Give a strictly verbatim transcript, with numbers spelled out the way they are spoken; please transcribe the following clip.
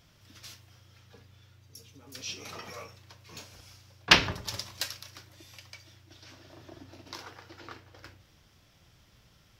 مش ما عملناش شيء.